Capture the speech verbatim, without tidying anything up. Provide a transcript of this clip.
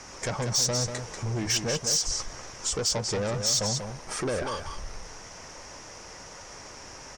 quarante-cinq rue Schnetz, soixante et un, cent, Flers.